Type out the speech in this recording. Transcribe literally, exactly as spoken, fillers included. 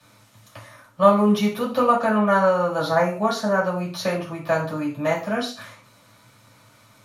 La longitud de la canonada de desaigüe serà de vuit-cents vuitanta-vuit metres